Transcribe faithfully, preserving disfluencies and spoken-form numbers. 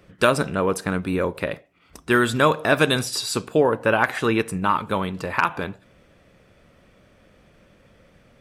doesn't know it's going to be okay. There is no evidence to support that actually it's not going to happen.